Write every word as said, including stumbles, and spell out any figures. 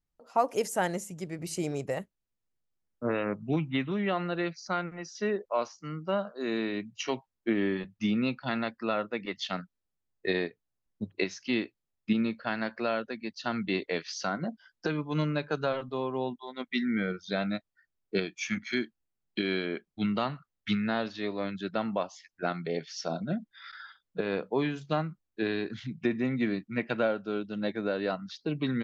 Halk efsanesi gibi bir şey miydi? Ee, bu Yedi Uyanlar efsanesi aslında e, çok e, dini kaynaklarda geçen e, eski dini kaynaklarda geçen bir efsane. Tabii bunun ne kadar doğru olduğunu bilmiyoruz. Yani e, çünkü e, bundan binlerce yıl önceden bahsedilen bir efsane. E, o yüzden e, dediğim gibi ne kadar doğrudur ne kadar yanlıştır bilmiyorum.